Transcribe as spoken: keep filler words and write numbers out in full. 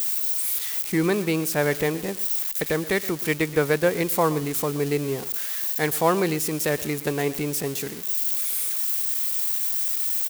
Human beings have attempted, attempted to predict the weather informally for millennia, and formally since at least the nineteenth century.